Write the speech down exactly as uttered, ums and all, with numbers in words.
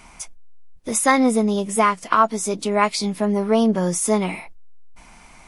The sun is in the exact opposite direction from the rainbow's center.